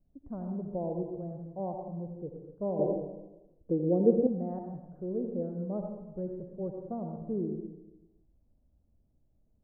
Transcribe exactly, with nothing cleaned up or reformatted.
Each time the ball would glance off from the thick skull. The wonderful mat of curly hair must break the fourth thumb, too.